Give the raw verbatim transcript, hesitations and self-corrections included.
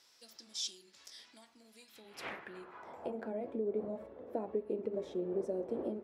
of the machine not moving forwards properly. Incorrect loading of fabric into machine resulting in